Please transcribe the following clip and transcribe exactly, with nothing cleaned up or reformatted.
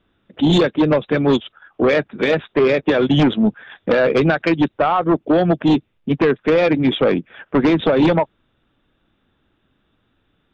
E aqui nós temos o S T F-alismo. É inacreditável como que interfere nisso aí, porque isso aí é uma